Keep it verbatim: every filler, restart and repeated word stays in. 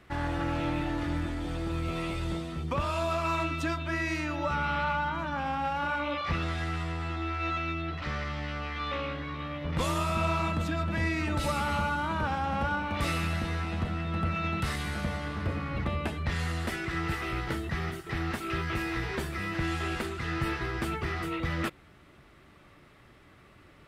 Born to be wild, born to be wild.